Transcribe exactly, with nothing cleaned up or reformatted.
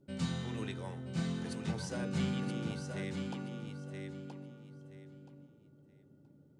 Pour nous les grands, responsabilité.